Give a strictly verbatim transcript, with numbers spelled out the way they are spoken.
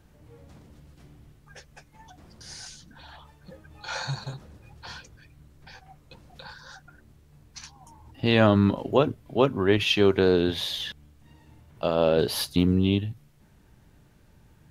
Hey, um, what what ratio does uh Steam need?